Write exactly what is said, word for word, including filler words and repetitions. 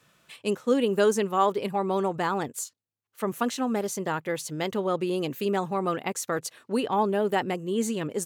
including those involved in hormonal balance. From functional medicine doctors to mental well-being and female hormone experts, we all know that magnesium is